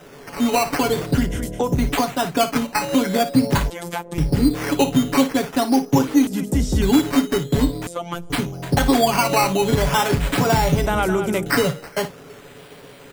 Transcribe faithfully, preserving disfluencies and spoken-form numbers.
You are for the street, oh because I got me, I feel happy, I can rap it. Oh because I can move for you, you think she who's with the dude? Someone, everyone have our moving and how to put our head on our looking at kill.